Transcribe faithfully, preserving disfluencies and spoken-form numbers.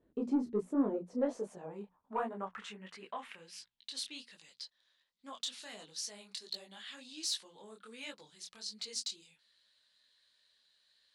It is besides necessary, when an opportunity offers, to speak of it, not to fail of saying to the donor how useful or agreeable his present is to you.